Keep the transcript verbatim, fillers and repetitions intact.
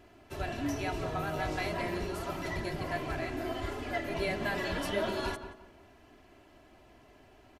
Yang merupakan rangkaian dari SWOT ketiga kita kemarin. Kegiatan ini sudah di